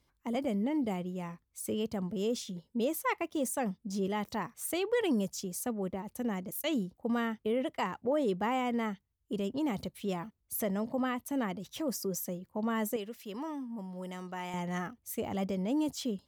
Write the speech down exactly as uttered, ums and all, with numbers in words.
Aladen nan dariya sai ya tambaye shi, me yasa kake son jelata? Sai birin ya ce, saboda tana da tsayi kuma in riƙa ɓoye bayana idan ina tafiya. Sannan kuma tana da kyau sosai kuma zai rufe min mummunan bayana. Sai aladen nan ya ce,